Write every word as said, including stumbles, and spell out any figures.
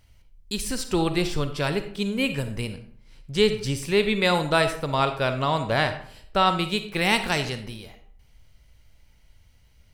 इस स्टोर दे शौचालय किन्ने गंदे न जे जिसलै बी में उं'दा इस्तेमाल करना होंदा ऐ तां मिगी क्रैंह्क आई जंदी ऐ।